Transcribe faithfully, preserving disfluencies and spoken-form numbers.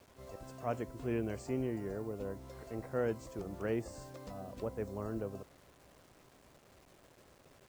It's a project completed in their senior year where they're encouraged to embrace uh, what they've learned over the